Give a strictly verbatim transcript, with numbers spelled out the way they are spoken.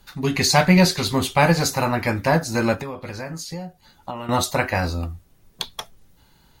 Vull que sàpigues que els meus pares estaran encantats de la teva presència en la nostra casa.